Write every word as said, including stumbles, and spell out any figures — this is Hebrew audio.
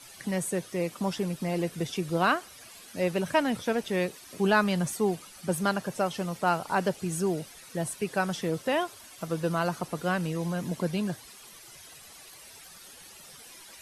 כנסת כמו שהיא מתנהלת בשגרה, ולכן אני חושבת שכולם ינסו בזמן הקצר שנותר עד הפיזור להספיק כמה שיותר, אבל במהלך הפגרה הם יהיו מוקדים לכך.